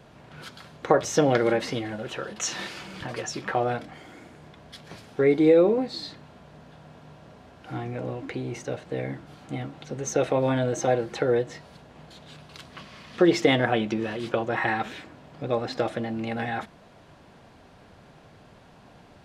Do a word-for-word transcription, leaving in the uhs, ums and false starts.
Parts similar to what I've seen in other turrets, I guess you'd call that. Radios. I got a little P E stuff there. Yeah, so this stuff all going to the side of the turret. Pretty standard how you do that. You build a half with all the stuff in it and the other half